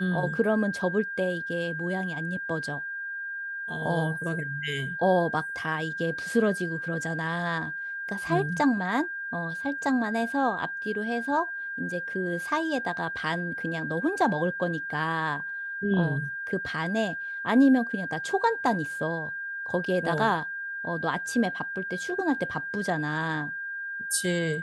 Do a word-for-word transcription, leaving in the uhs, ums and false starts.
어, 음. 그러면 접을 때 이게 모양이 안 예뻐져. 어, 어, 그러겠네. 어, 막 다 이게 부스러지고 그러잖아. 그러니까 음. 살짝만, 어, 살짝만 해서 앞뒤로 해서 이제 그 사이에다가 반 그냥 너 혼자 먹을 거니까, 어, 음. 그 반에 아니면 그냥 나 초간단 있어. 어, 거기에다가, 어, 너 아침에 바쁠 때 출근할 때 바쁘잖아. 그치.